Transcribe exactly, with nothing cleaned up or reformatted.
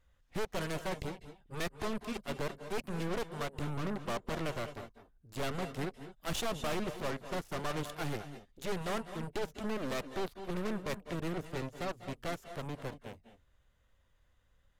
हे करण्यासाठी मॅककॉन्की अगर एक निवडक माध्यम म्हणून वापरला जातो, ज्यामध्ये अशा बाइल सॉल्टचा समावेश आहे जे नॉन इंटेस्टिनल लॅक्टोज इन्व्हन बॅक्टेरियल सेलचा विकास कमी करते.